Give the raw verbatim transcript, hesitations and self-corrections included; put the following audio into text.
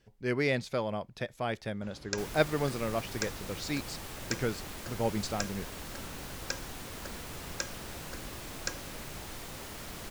The away end's filling up, t five, ten minutes to go. Everyone's in a rush to get to their seats because they've all been standing out.